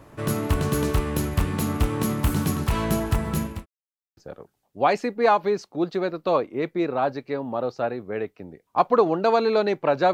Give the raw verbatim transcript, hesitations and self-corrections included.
YCP office కూల్చివేతతో AP రాజకీయం మరోసారి వేడెక్కింది. అప్పుడు ఉండవల్లిలోని ప్రజా